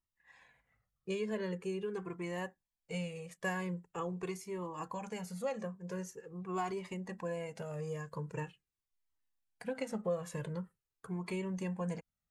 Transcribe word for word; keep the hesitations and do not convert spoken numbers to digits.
Y ellos al adquirir una propiedad eh, está en- a un precio acorde a su sueldo. Entonces, varia gente puede todavía comprar. Creo que eso puedo hacer, ¿no? Como que ir un tiempo en el...